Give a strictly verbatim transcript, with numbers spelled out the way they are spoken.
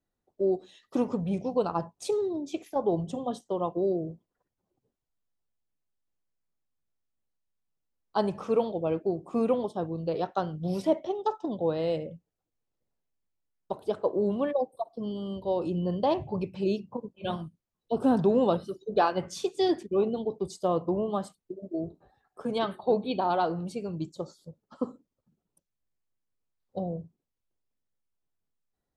그리고 그 미국은 아침 식사도 엄청 맛있더라고. 아니, 그런 거 말고, 그런 거 잘 모르는데, 약간 무쇠팬 같은 거에, 막 약간 오믈렛 같은 거 있는데, 거기 베이컨이랑, 어, 그냥 너무 맛있어. 거기 안에 치즈 들어있는 것도 진짜 너무 맛있고, 그냥 거기 나라 음식은 미쳤어. 어.